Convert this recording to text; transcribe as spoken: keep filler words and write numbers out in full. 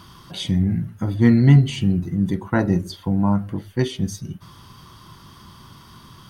I've been mentioned in the credits for my proficiency.